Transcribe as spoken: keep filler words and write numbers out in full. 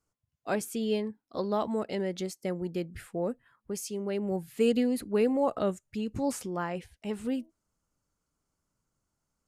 are seeing a lot more images than we did before. We're seeing way more videos, way more of people's life every